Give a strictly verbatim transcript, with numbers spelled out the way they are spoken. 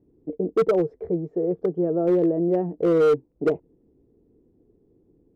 en etårskrise, efter de har været i Alanya. Øh, ja.